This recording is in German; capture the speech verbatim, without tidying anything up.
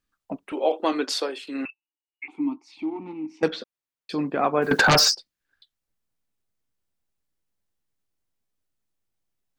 ob du auch mal mit solchen Affirmationen, Selbstaffirmationen gearbeitet hast?